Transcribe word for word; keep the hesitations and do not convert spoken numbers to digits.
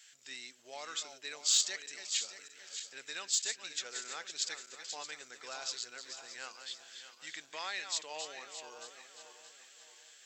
the water so that they don't stick to each other. And if they don't stick to each other, they're not going to stick to the plumbing and the glasses and everything else. You can buy and install one for